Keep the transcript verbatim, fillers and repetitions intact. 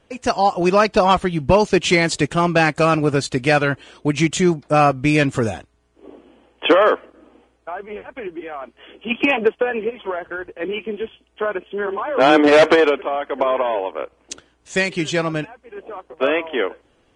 To, we'd like to offer you both a chance to come back on with us together. Would you two uh, be in for that? Sure. I'd be happy to be on. He can't defend his record, and he can just try to smear my record. I'm happy to talk about all of it. Thank you, gentlemen. I'm happy to talk about Thank you.